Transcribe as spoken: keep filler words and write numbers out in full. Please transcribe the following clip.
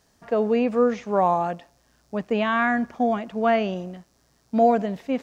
like a weaver's rod, with the iron point weighing more than fifty